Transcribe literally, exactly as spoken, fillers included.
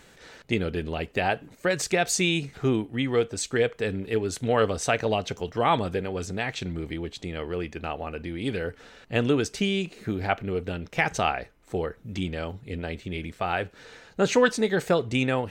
Dino didn't like that. Fred Schepisi, who rewrote the script, and it was more of a psychological drama than it was an action movie, which Dino really did not want to do either. And Louis Teague, who happened to have done Cat's Eye for Dino in nineteen eighty-five. Now, Schwarzenegger felt Dino